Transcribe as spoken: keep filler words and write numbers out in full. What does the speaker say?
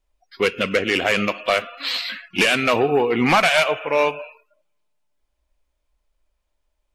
شوية تنبه لي لهي النقطة، لأنه المرأة أفرض